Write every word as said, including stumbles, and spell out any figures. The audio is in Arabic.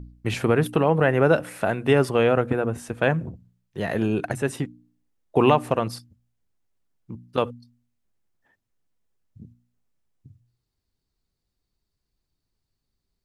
مش في باريس طول عمره، يعني بدأ في أندية صغيرة كده بس، فاهم؟ يعني الأساسي كلها في فرنسا. بالظبط.